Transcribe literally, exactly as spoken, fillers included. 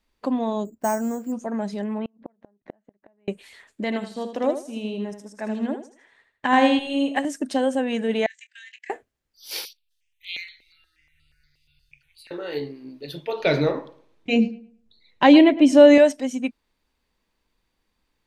como darnos información muy importante acerca de, de nosotros y nuestros caminos. Hay, ¿has escuchado sabiduría psicodélica? Se llama en, es un podcast, ¿no? Sí. Hay un episodio específico